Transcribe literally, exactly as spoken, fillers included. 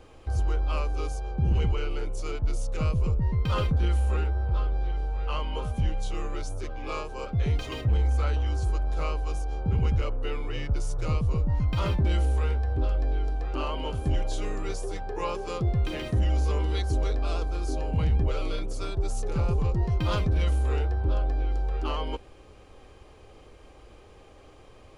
with others who ain't willing to discover. I'm different, I'm a futuristic lover. Angel wings I use for covers, then wake up and rediscover. I'm different, I'm a futuristic brother. Confuse or mix with others who ain't willing to discover. I'm different, I'm a